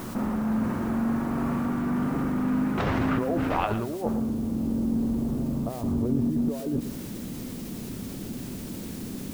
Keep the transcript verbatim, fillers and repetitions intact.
Rope, hallo? Ah, wenn ich nicht so alles...